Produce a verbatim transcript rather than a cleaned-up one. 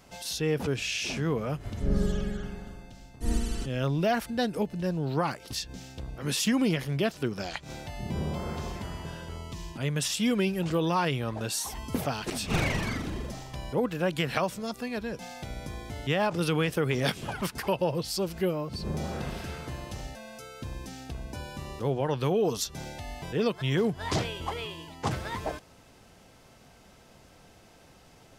say for sure. Yeah, left and then up and then right. I'm assuming I can get through there. I'm assuming and relying on this fact. Oh, did I get health from that thing? I did. Yeah, but there's a way through here. Of course, of course. Oh, what are those? They look new.